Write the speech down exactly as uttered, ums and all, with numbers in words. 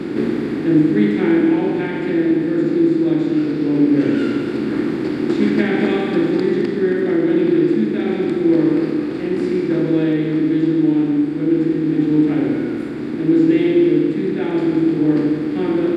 and three-time All Pac ten first team selection for the Golden Bears. She capped off her collegiate career by winning the two thousand four N C double A Division one Women's Individual title and was named the two thousand four Honda